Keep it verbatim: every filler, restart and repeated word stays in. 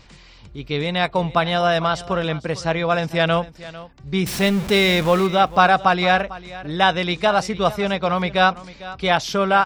y que viene acompañado además por el empresario valenciano Vicente Boluda para paliar la delicada situación económica que asola